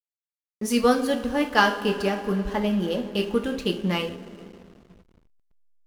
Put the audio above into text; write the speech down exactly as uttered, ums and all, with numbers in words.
জীৱনযুদ্ধই কাক কেতিয়া কোনফালে নিয়ে একোটো ঠিক নাই